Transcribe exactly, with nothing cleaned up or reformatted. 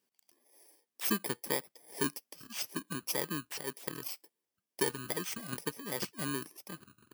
Zuckerkraft hält dies für Entscheidung Zeitverlust, der den weißen Angriff erst ermöglichte.